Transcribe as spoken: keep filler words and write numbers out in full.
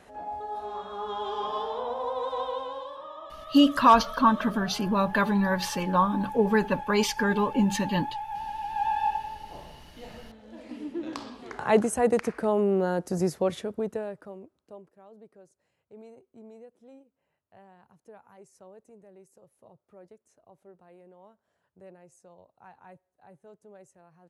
He caused controversy while governor of Ceylon over the brace girdle incident. I decided to come uh, to this workshop with uh, Tom Krause because imme- immediately uh, after I saw it in the list of, of projects offered by ENOA, then I saw, I, I, I thought to myself, I have